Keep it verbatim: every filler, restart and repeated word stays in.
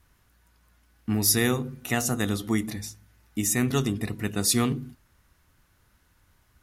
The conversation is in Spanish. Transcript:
Museo Casa de los Buitres y Centro de Interpretación